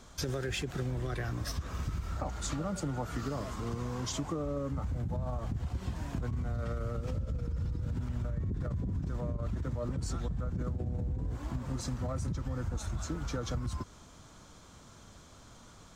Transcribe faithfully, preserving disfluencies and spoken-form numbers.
Se va reuși promovarea anul ăsta? Da, cu siguranță nu va fi grav. Știu că na, cumva în, în acum câteva, câteva luni se vorbea de o, pur și simplu, hai să începem o reconstrucție, ceea ce am discutat